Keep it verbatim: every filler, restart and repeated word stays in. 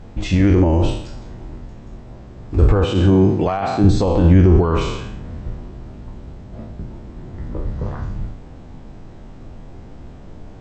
to you the most, the person who last insulted you the worst,